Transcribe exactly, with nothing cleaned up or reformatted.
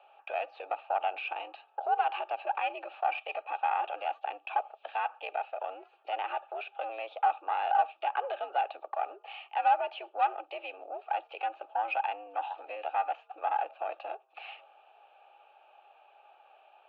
Joel zu überfordern scheint. Robert hat dafür einige Vorschläge parat und er ist ein Top-Ratgeber für uns, denn er hat ursprünglich auch mal auf der anderen Seite begonnen. Er war bei Tube One und Divimove, als die ganze Branche ein noch wilderer Westen war als heute.